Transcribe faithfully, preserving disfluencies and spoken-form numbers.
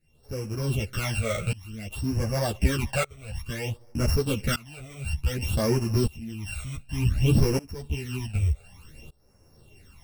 Igreja Casa Legislativa, relatório quadrimestral da Secretaria Municipal de Saúde desse município, referente ao período